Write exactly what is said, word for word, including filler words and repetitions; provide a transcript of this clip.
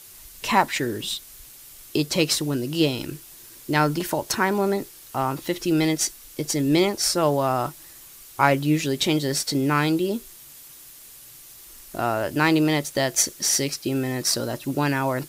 captures it takes to win the game. Now, the default time limit, um, fifty minutes, it's in minutes, so uh, I'd usually change this to ninety. Uh, ninety minutes, that's sixty minutes, so that's one hour and